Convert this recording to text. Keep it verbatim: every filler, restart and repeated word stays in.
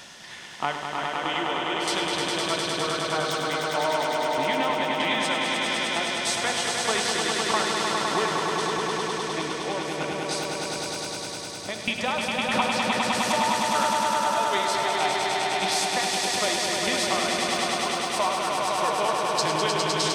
I, I, I, you will listen to God's word as we fall. Do you know that Jesus has a special place in his heart for widows and orphans? And he does because he is a father. Always has a special place in his heart, Father, for orphans and widows.